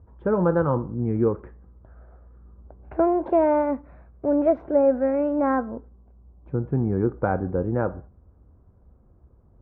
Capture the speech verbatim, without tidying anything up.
چرا اومدن نیویورک؟ چون که اونجا سلیوری نبود. چون تو نیویورک بردهداری نبود.